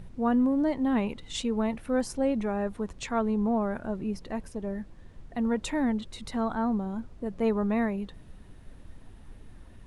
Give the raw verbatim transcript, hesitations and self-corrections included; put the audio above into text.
One moonlit night she went for a sleigh drive with Charlie Moore of East Exeter, and returned to tell Alma that they were married.